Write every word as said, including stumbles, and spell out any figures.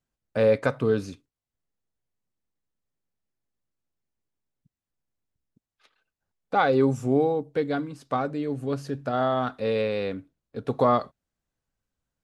É quatorze. Tá, eu vou pegar minha espada e eu vou acertar. É, eu tô com a.